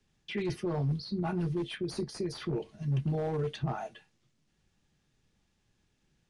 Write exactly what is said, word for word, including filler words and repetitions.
Three films, none of which were successful, and Moore retired.